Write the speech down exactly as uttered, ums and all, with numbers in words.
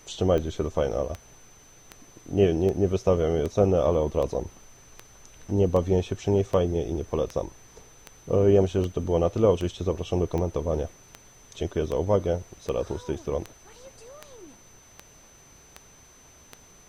wstrzymajcie się do finala. Nie, nie, nie wystawiam jej oceny, ale odradzam. Nie bawiłem się przy niej fajnie i nie polecam. Ja myślę, że to było na tyle. Oczywiście zapraszam do komentowania. Dziękuję za uwagę. Zeratul z tej strony.